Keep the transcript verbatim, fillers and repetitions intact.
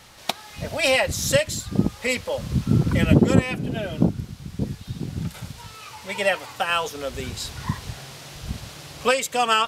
If we had six people in a good afternoon, we could have a thousand of these. Please come out.